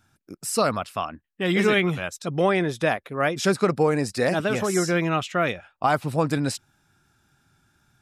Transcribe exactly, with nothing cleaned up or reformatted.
So much fun. Yeah, you're Isn't doing A Boy in His Deck, right? The show's called A Boy in His Deck. Now, that's yes. what you were doing in Australia. I performed it in a